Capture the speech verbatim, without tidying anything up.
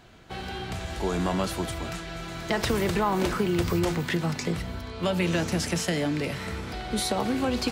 Gå i mammas fotspår. Jag tror det är bra om vi skiljer på jobb och privatliv. Vad vill du att jag ska säga om det? Du sa väl vad du tycker?